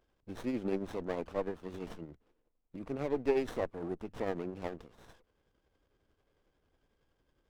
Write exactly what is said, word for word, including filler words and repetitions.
"This evening," said my clever physician, "you can have a gay supper with the charming Countess."